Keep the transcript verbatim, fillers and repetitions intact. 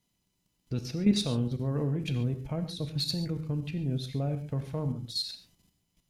The three songs were originally parts of a single continuous live performance.